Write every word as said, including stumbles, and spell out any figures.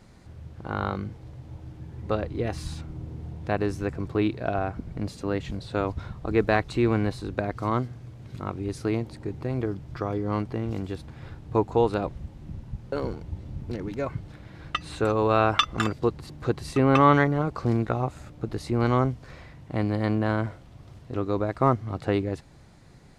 Um, but yes, that is the complete uh, installation. So I'll get back to you when this is back on. Obviously, it's a good thing to draw your own thing and just poke holes out. Boom. There we go. So uh, I'm going to put, put the sealant on right now, clean it off, put the sealant on, and then uh, it'll go back on. I'll tell you guys.